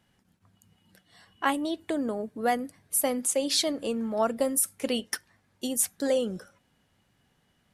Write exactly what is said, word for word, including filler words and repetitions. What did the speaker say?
I need to know when Sensation in Morgan's Creek is playing